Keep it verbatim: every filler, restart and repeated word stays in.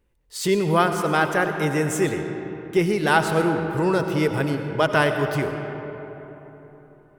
Xinhua समाचार एजेन्सीले केही लासहरू भ्रूण थिए भनी बताएको थियो।